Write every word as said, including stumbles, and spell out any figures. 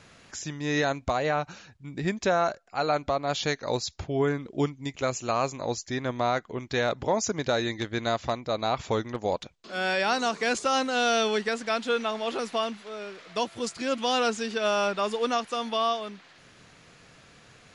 Maximilian Bayer hinter Alan Banaszek aus Polen und Niklas Larsen aus Dänemark, und der Bronzemedaillengewinner fand danach folgende Worte. Äh, ja, nach gestern, äh, wo ich gestern ganz schön nach dem Ausstellungsfahren äh, doch frustriert war, dass ich äh, da so unachtsam war und